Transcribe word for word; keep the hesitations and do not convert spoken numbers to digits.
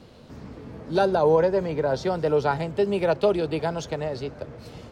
las labores de migración, de los agentes migratorios, díganos qué necesitan.